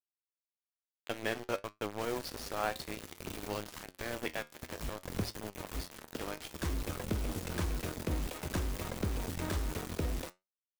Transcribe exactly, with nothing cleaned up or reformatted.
A member of the Royal Society, he was an early advocate of the smallpox population.